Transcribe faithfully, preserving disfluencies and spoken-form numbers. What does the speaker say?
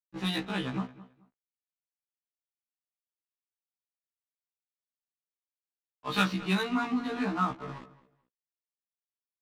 Esa ya está ya, ¿no? O sea, si tienen más mundiales ganados, pero